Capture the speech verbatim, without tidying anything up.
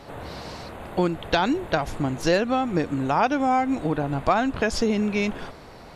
Und dann darf man selber mit einem Ladewagen oder einer Ballenpresse hingehen